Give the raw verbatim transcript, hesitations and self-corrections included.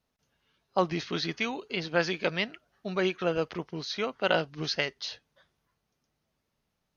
El dispositiu és bàsicament un vehicle de propulsió per a busseig.